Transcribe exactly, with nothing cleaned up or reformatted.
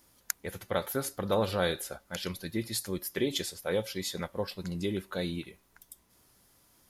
Этот процесс продолжается, о чем свидетельствуют встречи, состоявшиеся на прошлой неделе в Каире.